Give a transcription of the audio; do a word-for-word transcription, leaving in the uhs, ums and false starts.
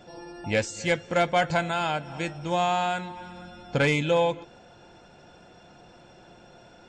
यस्य प्रपठनाद् विद्वान् त्रैलोक्य